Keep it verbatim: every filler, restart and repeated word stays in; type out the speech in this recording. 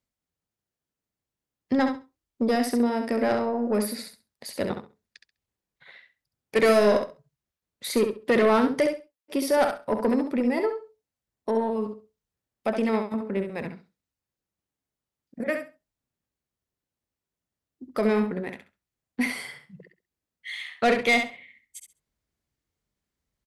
No, ya se me ha quebrado huesos, es que no. Pero sí, pero antes quizá o comemos primero o patinamos primero. Yo creo que comemos primero. Porque